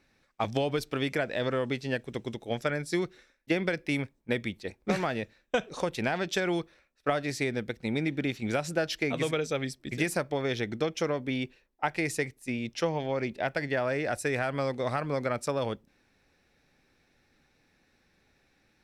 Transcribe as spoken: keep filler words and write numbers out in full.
a vôbec prvýkrát ever robíte nejakú takúto konferenciu, deň predtým nepíte. Normálne, choďte na večeru, spravte si jeden pekný mini briefing v zasedačke, kde, dobre sa vyspíte. Kde sa povie, že kto čo robí, akej sekcii, čo hovoriť a tak ďalej a celý harmonogram celého